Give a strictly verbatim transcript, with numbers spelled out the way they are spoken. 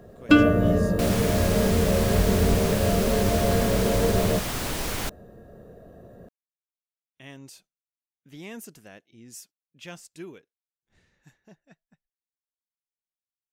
And the answer to that is just do it.